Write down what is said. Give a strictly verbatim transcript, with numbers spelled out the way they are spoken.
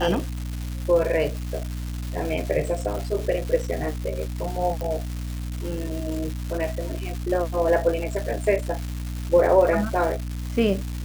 ¿no? Correcto, también, pero esas son súper impresionantes. Es como, mm, ponerte un ejemplo, la Polinesia Francesa, Bora Bora, Ajá. ¿sabes? Sí,